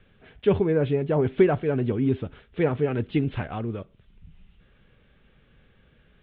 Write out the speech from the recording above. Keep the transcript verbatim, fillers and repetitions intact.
这后面一段时间将会非常非常的有意思，非常非常的精彩啊，路德。